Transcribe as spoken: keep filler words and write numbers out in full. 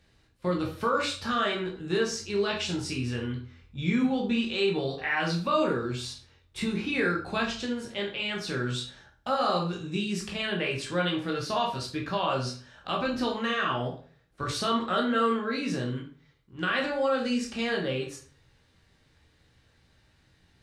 For the first time this election season, you will be able, as voters, to hear questions and answers of these candidates running for this office, because up until now, for some unknown reason, neither one of these candidates